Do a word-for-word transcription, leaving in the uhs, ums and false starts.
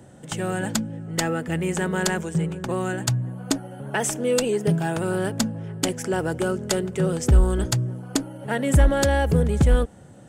Chola, ndabakaniza malavu zinikola. Pass me weeds, make I roll up. Next love a girl turn to a stoner. Kaniza malavu ni chonk.